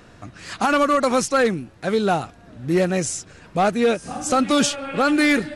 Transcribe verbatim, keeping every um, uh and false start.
ආනමඩුවට first time ඇවිල්ලා බී එන් S භාතිය සන්තෝෂ් රන්දීර්